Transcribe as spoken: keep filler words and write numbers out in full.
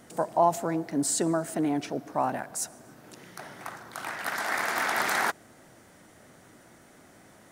for offering consumer financial products.